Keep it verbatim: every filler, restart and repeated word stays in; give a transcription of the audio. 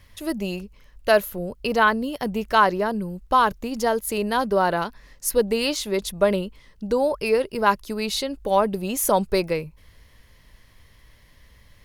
ਵਿਸ਼ਵ ਦੀ ਤਰਫੋਂ ਇਰਾਨੀ ਅਧਿਕਾਰੀਆਂ ਨੂੰ ਭਾਰਤੀ ਜਲ ਸੈਨਾ ਦੁਆਰਾ ਸਵਦੇਸ਼ ਵਿੱਚ ਬਣੇ ਦੋ ਏਅਰ ਇਵੈਕੂਏਸ਼ਨ ਪੌਡ ਵੀ ਸੌਂਪੇ ਗਏ।